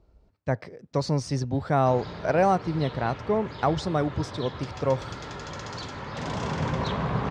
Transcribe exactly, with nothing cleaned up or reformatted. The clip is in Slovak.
tak to som si zbúchal relatívne krátko a už som aj upustil od tých troch